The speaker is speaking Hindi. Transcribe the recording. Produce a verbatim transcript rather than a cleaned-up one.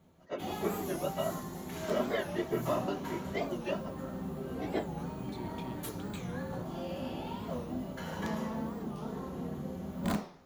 फिर मुझे बताना, थोड़ा बैटरी फिर वापस ठीक नहीं हो जाना, ठीक है? जी ठीक है ठीक है।